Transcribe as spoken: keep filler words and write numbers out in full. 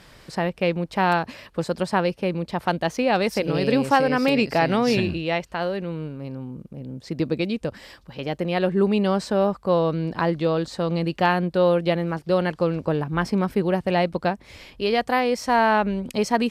Sabes que hay mucha, vosotros sabéis que hay mucha fantasía a veces, sí, ¿no? He triunfado sí, en América, sí, sí, ¿no? Sí. Y, y ha estado en un, en, un, en un sitio pequeñito. Pues ella tenía los luminosos con Al Jolson, Eddie Cantor, Janet MacDonald, con, con las máximas figuras de la época. Y ella trae esa, esa